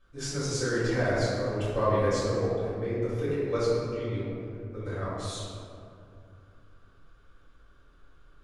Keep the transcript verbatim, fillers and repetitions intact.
This necessary task, on which Bobby had stumbled, had made the thicket less congenial than the house.